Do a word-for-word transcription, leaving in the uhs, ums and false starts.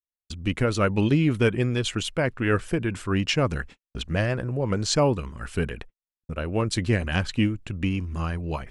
because I believe that in this respect we are fitted for each other, as man and woman seldom are fitted, that I once again ask you to be my wife.